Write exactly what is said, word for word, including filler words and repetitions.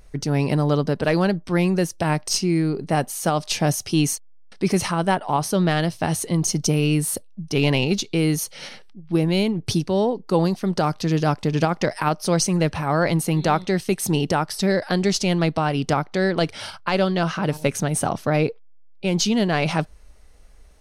we're doing in a little bit, but I want to bring this back to that self-trust piece, because how that also manifests in today's day and age is women, people going from doctor to doctor to doctor, outsourcing their power and saying, doctor, fix me, doctor, understand my body, doctor, like, I don't know how to fix myself, right? And Gina and I have